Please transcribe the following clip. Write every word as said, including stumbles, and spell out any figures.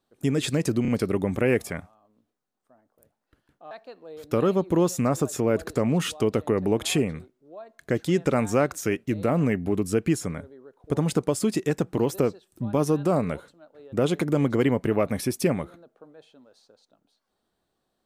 и начинайте думать о другом проекте. Второй вопрос нас отсылает к тому, что такое блокчейн. Какие транзакции и данные будут записаны? Потому что, по сути, это просто база данных, даже когда мы говорим о приватных системах.